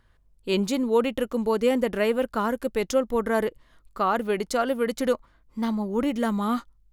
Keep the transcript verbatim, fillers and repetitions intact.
Engine ஓடிட்டு இருக்கும்போதே அந்த டிரைவர் காருக்கு பெட்ரோல் போடுறாரு. கார் வெடிச்சாலும் வெடிச்சிடும். நாம ஓடிடலாமா?